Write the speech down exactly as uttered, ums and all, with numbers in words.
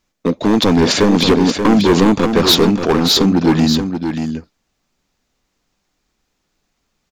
On compte en effet environ un bovin par personne pour l'ensemble de l'île.